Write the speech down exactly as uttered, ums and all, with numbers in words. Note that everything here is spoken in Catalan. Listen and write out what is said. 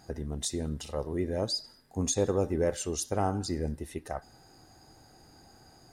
de dimensions reduïdes, conserva diversos trams identificables.